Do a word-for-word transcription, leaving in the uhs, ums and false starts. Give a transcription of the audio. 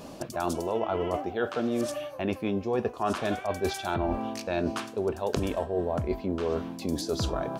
down below. I would love to hear from you. And if you enjoy the content of this channel, then it would help me a whole lot if you were to subscribe.